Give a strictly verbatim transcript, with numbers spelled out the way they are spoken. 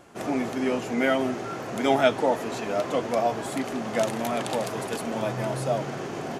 One of these videos from Maryland. We don't have crawfish here. I talk about how the seafood we got. We don't have crawfish. That's more like down south.